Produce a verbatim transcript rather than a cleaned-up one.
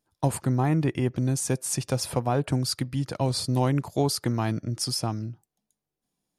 Auf Gemeindeebene setzt sich das Verwaltungsgebiet aus neun Großgemeinden zusammen.